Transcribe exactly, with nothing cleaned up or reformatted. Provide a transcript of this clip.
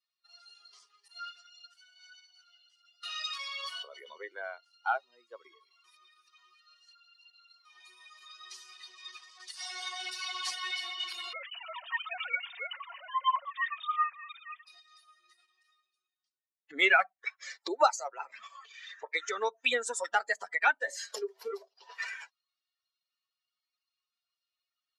Radionovela Ana y Gabriel. Mira, tú vas a hablar, porque yo no pienso soltarte hasta que cantes. Pero, pero...